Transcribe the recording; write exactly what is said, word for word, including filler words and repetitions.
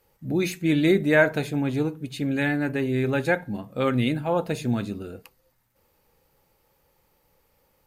Bu işbirliği diğer taşımacılık biçimlerine de yayılacak mı, örneğin hava taşımacılığı?